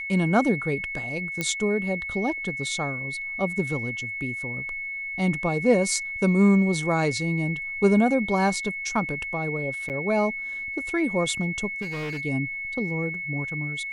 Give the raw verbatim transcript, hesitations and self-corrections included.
In another great bag the steward had collected the sorrows of the village of Beethorpe, and by this the moon was rising, and with another blast of trumpet by way of farewell, the three horsemen took the road again to Lord Mortimer's